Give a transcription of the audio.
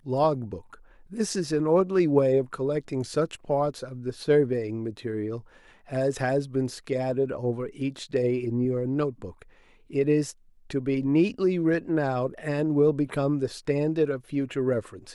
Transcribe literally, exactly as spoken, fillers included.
logbook. This is an orderly way of collecting such parts of the surveying material as has been scattered over each day in your notebook. It is to be neatly written out and will become the standard of future reference.